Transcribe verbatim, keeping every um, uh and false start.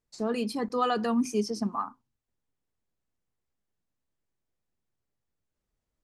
手里却多了东西是什么？